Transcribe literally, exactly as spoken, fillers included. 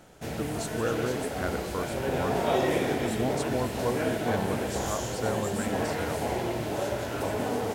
of the square rig had it first born, was once more floated in with its topsail and mainsail.